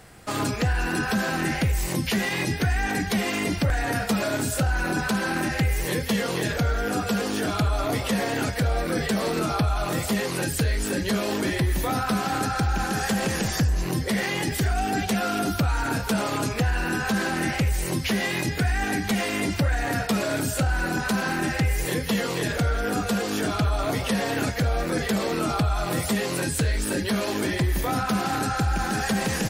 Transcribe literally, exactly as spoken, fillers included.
Then you'll be fine.